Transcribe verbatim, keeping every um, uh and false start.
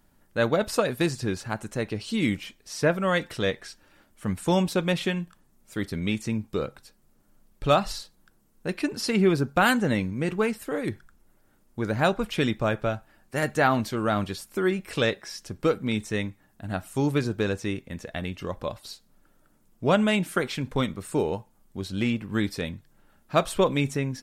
Their website visitors had to take a huge seven or eight clicks from form submission through to meeting booked. Plus, they couldn't see who was abandoning midway through. With the help of Chili Piper, they're down to around just three clicks to book meeting and have full visibility into any drop-offs. One main friction point before was lead routing. HubSpot meetings